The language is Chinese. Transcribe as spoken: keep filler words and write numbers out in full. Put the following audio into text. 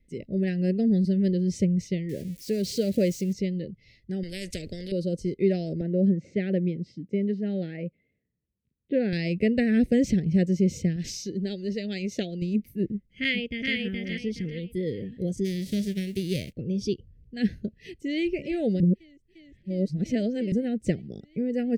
我们两个共同身份就是新鲜人，这个社会新鲜人。然后我们在找工作的时候其实遇到了蛮多很瞎的面试，今天就是要来就来跟大家分享一下这些瞎事。那我们就先欢迎小妮子。嗨，大家好，我是小妮子，我是硕士班毕业，广电系。那其实因为我们我现在都是你真的要讲嘛，因为这样会